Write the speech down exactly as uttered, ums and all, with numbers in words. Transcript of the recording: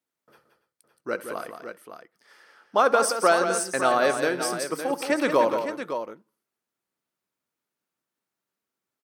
Red flag. Red flag. Red flag. My best, My best friends, friends and I have known since before kindergarten. kindergarten.